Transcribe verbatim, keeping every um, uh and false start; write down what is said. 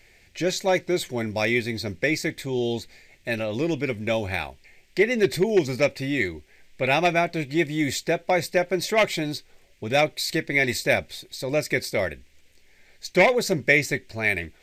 just like this one, by using some basic tools and a little bit of know-how. Getting the tools is up to you, but I'm about to give you step-by-step instructions without skipping any steps, so let's get started. Start with some basic planning.